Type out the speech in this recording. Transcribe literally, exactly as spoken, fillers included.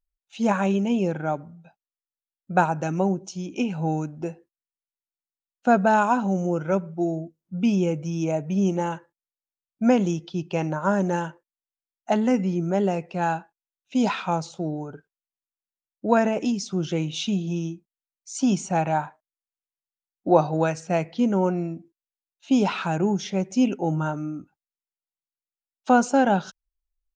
في عيني الرب بعد موت إيهود، فباعهم الرب بيد يابين ملك كنعان الذي ملك في حاصور، ورئيس جيشه سيسرا، وهو ساكن في حروشة الأمم. فصرخ